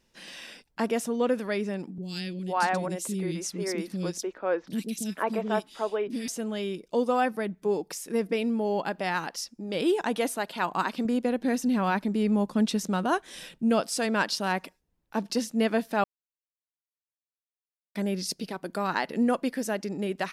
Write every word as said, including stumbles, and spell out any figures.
I guess a lot of the reason why I wanted, why to, do I wanted to do this series was because, was because I, guess I've probably personally, although I've read books, they've been more about me, I guess, like how I can be a better person, how I can be a more conscious mother, not so much like I've just never felt I needed to pick up a guide, and not because I didn't need the